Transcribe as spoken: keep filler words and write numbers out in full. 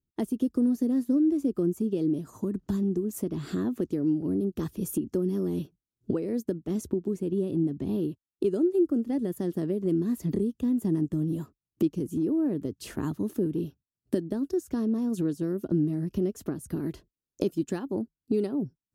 Así que conocerás dónde se consigue el mejor pan dulce to have with your morning cafecito en L A. Where's the best pupusería in the Bay? Y dónde encontrar la salsa verde más rica en San Antonio. Because you're the travel foodie. The Delta SkyMiles Reserve American Express card. If you travel, you know.